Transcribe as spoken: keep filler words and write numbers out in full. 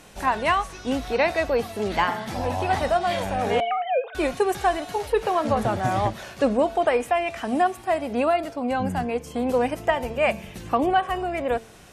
하며 인기를 끌고 있습니다. 정말 인기가 대단하셨어요. 네. 유튜브 스타들이 통출동한 거잖아요. 또 무엇보다 이 싸이의 강남 스타일이 리와인드 동영상의 주인공을 했다는 게 정말 한국인으로